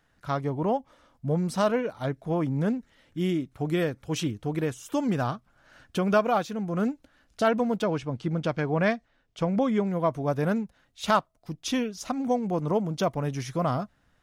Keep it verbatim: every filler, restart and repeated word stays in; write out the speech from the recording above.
가격으로 몸살을 앓고 있는 이 독일의 도시, 독일의 수도입니다. 정답을 아시는 분은 짧은 문자 오십 원, 긴 문자 백 원에 정보 이용료가 부과되는 샵 구칠삼공 번으로 문자 보내주시거나